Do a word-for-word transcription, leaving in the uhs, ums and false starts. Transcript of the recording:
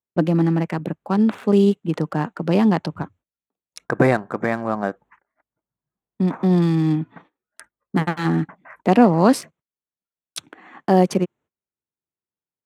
Bagaimana mereka berkonflik gitu, Kak. Kebayang nggak tuh, Kak? Kebayang kebayang banget. Mhm. Nah, terus, eee, ceri